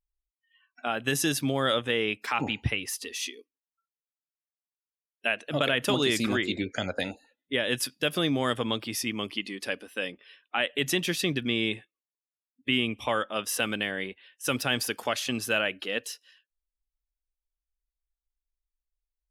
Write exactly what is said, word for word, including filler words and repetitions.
Uh, this is more of a copy paste issue. That, okay. But I totally monkey agree. See, monkey do kind of thing. Yeah, it's definitely more of a monkey see, monkey do type of thing. I, it's interesting to me, being part of seminary, sometimes the questions that I get